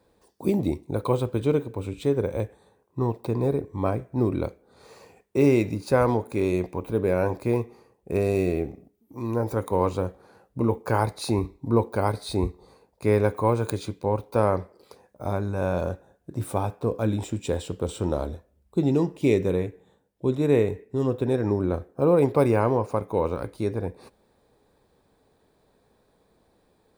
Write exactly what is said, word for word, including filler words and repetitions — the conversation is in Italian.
Quindi la cosa peggiore che può succedere è non ottenere mai nulla. E diciamo che potrebbe anche eh, un'altra cosa, bloccarci, bloccarci, che è la cosa che ci porta al, di fatto all'insuccesso personale. Quindi non chiedere vuol dire non ottenere nulla. Allora impariamo a far cosa? A chiedere.